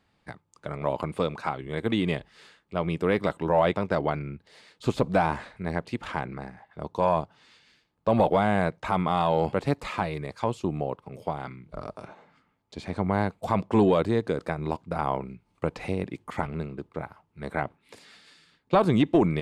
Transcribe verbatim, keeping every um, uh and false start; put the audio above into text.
ครับกำลังรอคอนเฟิร์มข่าวอยู่ไงก็ดีเนี่ยเรามีตัวเลขหลักร้อยตั้งแต่วันสุดสัปดาห์นะครับที่ผ่านมาแล้วก็ต้องบอกว่าทำเอาประเทศไทยเนี่ยเข้าสู่โหมดของความเอ่อจะใช้คำว่าความกลัวที่จะเกิดการล็อกดาวน์ประเทศอีกครั้งหนึ่งหรือเปล่านะครับเล่าถึงญี่ปุ่นเนี่